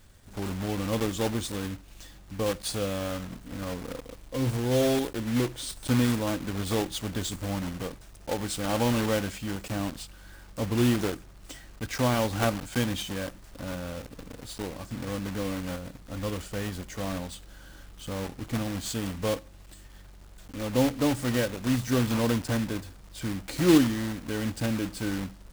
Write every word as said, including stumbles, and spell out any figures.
probably more than others, obviously, but um, you know, overall it looks to me like the results were disappointing. But obviously I've only read a few accounts. I believe that the trials haven't finished yet, uh, so I think they're undergoing a, another phase of trials, so we can only see. But you know, don't don't forget that these drugs are not intended to cure you. They're intended to